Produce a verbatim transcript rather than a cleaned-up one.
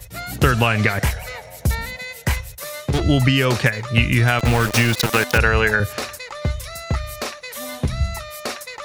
third line guy. We'll be okay. You, you have more juice, as I said earlier.